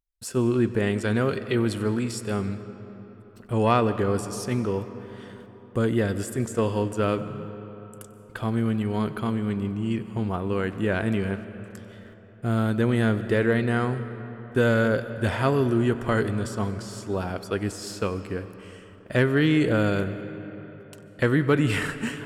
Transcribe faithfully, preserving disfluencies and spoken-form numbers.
Absolutely bangs. I know it was released um a while ago as a single, but yeah, this thing still holds up. Call me when you want, call me when you need. Oh my lord. Yeah, anyway. Uh, then we have Dead Right Now. The the hallelujah part in the song slaps. Like, it's so good. Every uh everybody